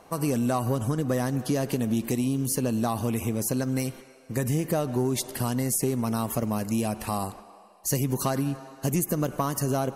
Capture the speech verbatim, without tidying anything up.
रज़ियल्लाहु अन्हु ने बयान किया कि नबी करीम सल्लल्लाहु अलैहि वसल्लम ने गधे का गोश्त खाने से मना फरमा दिया था। सही बुखारी हदीस नंबर पाँच हजार